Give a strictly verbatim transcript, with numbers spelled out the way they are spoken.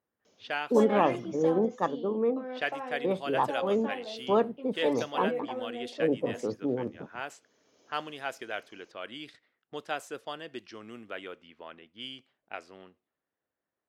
اون رازهای cardumen شدیدترین حالت روانپریشی که احتمالاً بیماری شدید اسکیزوفرنیا هست، همونی هست که در طول تاریخ متاسفانه به جنون و یا دیوانگی از اون